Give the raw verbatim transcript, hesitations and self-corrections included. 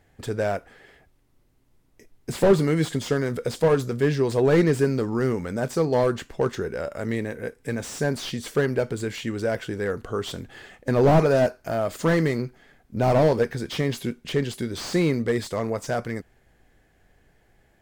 to that. As far as the movie is concerned, as far as the visuals, Elaine is in the room, and that's a large portrait. Uh, I mean, in a sense, she's framed up as if she was actually there in person. And a lot of that uh, framing, not all of it, because it changes through, changes through the scene based on what's happening.